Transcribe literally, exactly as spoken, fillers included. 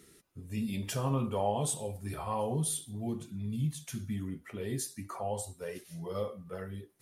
The internal doors of the house would need to be replaced because they were very